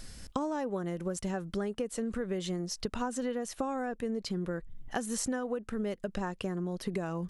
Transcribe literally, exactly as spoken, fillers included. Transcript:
All I wanted was to have blankets and provisions deposited as far up in the timber as the snow would permit a pack animal to go.